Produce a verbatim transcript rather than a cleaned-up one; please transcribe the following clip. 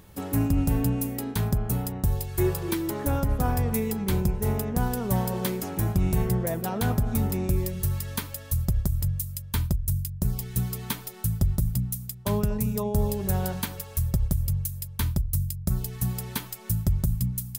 If you confide in me, then I'll always be here, and I love you, dear. Oh, Leona.